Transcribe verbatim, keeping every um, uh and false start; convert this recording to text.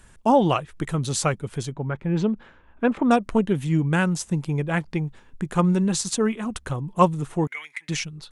All life becomes a psychophysical mechanism, and from that point of view, man's thinking and acting become the necessary outcome of the foregoing conditions.